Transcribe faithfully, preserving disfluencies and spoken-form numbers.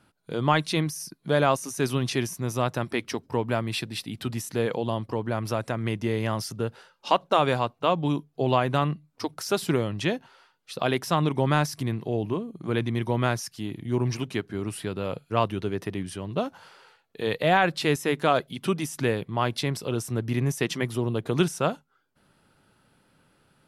Mike James velhasıl sezon içerisinde zaten pek çok problem yaşadı. İşte Itudis'le olan problem zaten medyaya yansıdı. Hatta ve hatta bu olaydan çok kısa süre önce işte Alexander Gomelski'nin oğlu Vladimir Gomelski yorumculuk yapıyor Rusya'da, radyoda ve televizyonda. Eğer C S K Itudis'le Mike James arasında birini seçmek zorunda kalırsa